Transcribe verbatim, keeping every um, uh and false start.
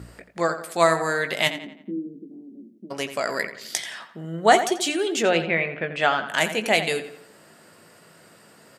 work forward and move forward. What did you enjoy hearing from John? I think I knew